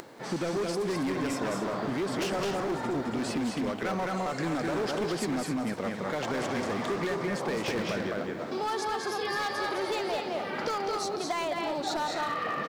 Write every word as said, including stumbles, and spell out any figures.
Удовольствие не для слабых. Вес шаров от двух до семи килограммов, а длина дорожки восемнадцать метров. Каждая сбитая кегля – настоящая победа. Можно посоревноваться с друзьями, кто лучше кидает шар.